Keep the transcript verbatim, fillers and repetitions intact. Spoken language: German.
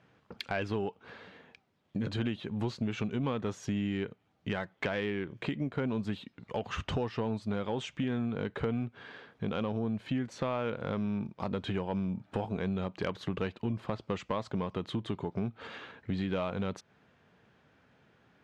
Also natürlich wussten wir schon immer, dass sie ja geil kicken können und sich auch Torchancen herausspielen äh, können in einer hohen Vielzahl. Ähm, hat natürlich auch am Wochenende, habt ihr absolut recht, unfassbar Spaß gemacht, dazu zu gucken, wie sie da in der